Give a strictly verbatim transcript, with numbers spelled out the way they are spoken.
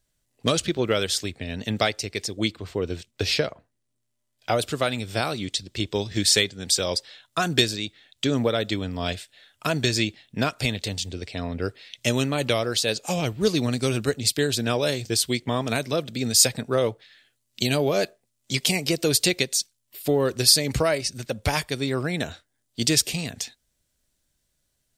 Most people would rather sleep in and buy tickets a week before the, the show. I was providing a value to the people who say to themselves, I'm busy doing what I do in life. I'm busy not paying attention to the calendar. And when my daughter says, oh, I really want to go to Britney Spears in L A this week, Mom, and I'd love to be in the second row. You know what? You can't get those tickets for the same price at the back of the arena. You just can't.